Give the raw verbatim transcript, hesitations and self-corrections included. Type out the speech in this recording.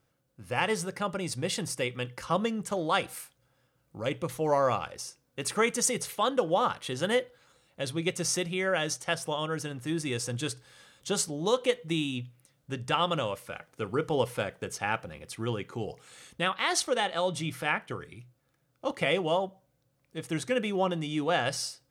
That is the company's mission statement coming to life right before our eyes. It's great to see. It's fun to watch, isn't it? As we get to sit here as Tesla owners and enthusiasts and just, just look at the, the domino effect, the ripple effect that's happening. It's really cool. Now, as for that L G factory, okay, well, if there's going to be one in the U S,